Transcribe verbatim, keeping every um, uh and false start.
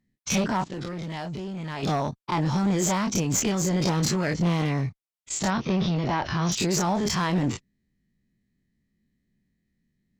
Take off the burden of being an idol, and hone his acting skills in a down-to-earth manner. Stop thinking about postures all the time and